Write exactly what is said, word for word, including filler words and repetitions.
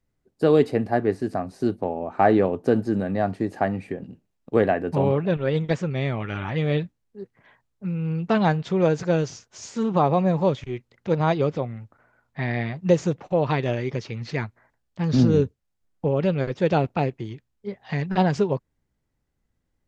这位前台北市长是否还有政治能量去参选未来的总统？我认为应该是没有了啦，因为嗯，当然除了这个司司法方面，或许对他有种呃类似迫害的一个倾向，但嗯是我认为最大的败笔，也呃当然是我